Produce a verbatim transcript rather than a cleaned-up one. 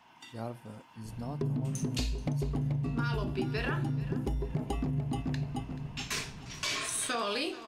Java is not only malo pipera, soli.